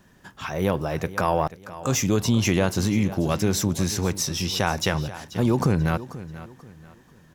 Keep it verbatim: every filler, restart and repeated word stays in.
还要来得高啊，而许多经济学家则是预估啊，这个数字是会持续下降的，那有可能啊。